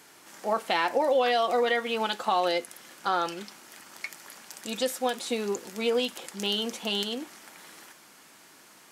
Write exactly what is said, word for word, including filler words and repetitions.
or fat or oil or whatever you want to call it. Um, you just want to really maintain